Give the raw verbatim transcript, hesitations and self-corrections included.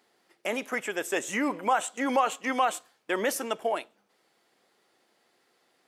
Any preacher that says, you must, you must, you must, they're missing the point.